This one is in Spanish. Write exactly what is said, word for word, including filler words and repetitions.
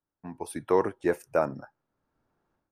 Compositor Jeff Dunn.